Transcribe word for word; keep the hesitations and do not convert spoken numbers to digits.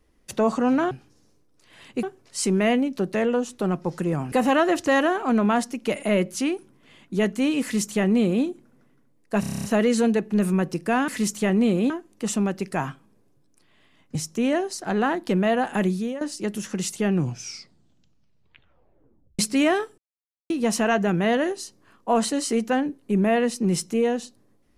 Ταυτόχρονα σημαίνει το τέλος των αποκριών. Η Καθαρά Δευτέρα ονομάστηκε έτσι γιατί οι χριστιανοί καθαρίζονται πνευματικά, χριστιανοί και σωματικά. Νηστείας αλλά και μέρα αργίας για τους χριστιανούς. Νηστεία για σαράντα μέρες, όσες ήταν οι μέρες νηστείας